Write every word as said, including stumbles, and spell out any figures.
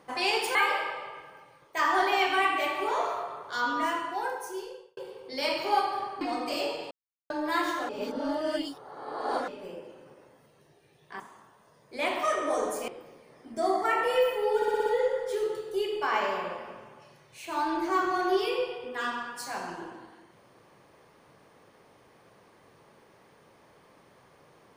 পেয়েছো? তাহলে এবার দেখো আমরা পড়ছি লেখক মতে লেখক বলছে দোপাটি ফুল চুটকি পায়ে সন্ধ্যামণির নাকছাবি।